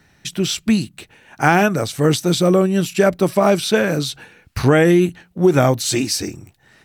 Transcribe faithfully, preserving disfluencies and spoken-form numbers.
to speak. And as First Thessalonians chapter five says, pray without ceasing.